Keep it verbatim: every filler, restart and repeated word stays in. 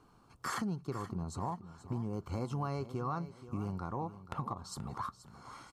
큰 인기를 얻으면서 민요의 대중화에 기여한 유행가로 평가받습니다.